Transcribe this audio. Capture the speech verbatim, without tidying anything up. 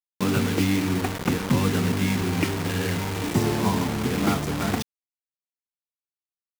آدم بیرون یه آدم دیرون